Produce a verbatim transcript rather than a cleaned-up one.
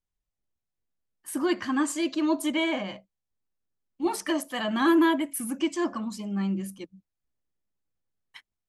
すごい悲しい気持ちで、もしかしたらなあなあで続けちゃうかもしれないんですけど。